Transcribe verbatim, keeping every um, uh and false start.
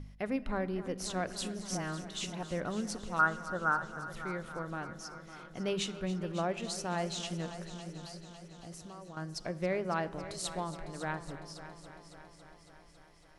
Every party that starts from the sound should have their own supply to last them three or four months, and they should bring the largest sized Chinook canoes, as small ones are very liable to swamp in the rapids.